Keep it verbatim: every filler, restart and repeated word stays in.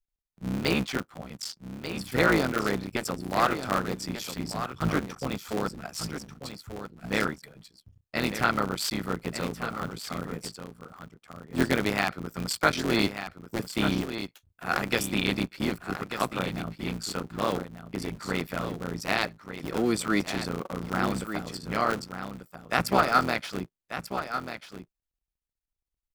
major points. Major He's very points. underrated. He gets a lot of targets each season. one hundred twenty-fourth last season, which is very good. Anytime a receiver gets over one hundred targets, you're going to be happy with him, especially with the, uh, I guess, the A D P of Cooper Kupp right now being so low is a great value where he's at. He always reaches a, around a thousand yards. That's why I'm actually. That's why I'm actually.